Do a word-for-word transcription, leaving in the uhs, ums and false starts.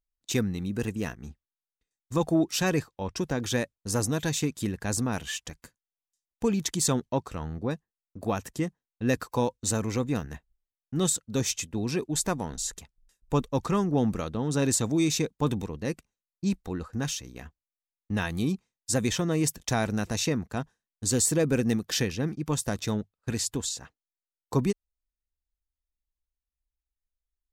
ciemnymi brwiami. Wokół szarych oczu także zaznacza się kilka zmarszczek. Policzki są okrągłe, gładkie, lekko zaróżowione. Nos dość duży, usta wąskie. Pod okrągłą brodą zarysowuje się podbródek i pulchna szyja. Na niej zawieszona jest czarna tasiemka ze srebrnym krzyżem i postacią Chrystusa. Kobieta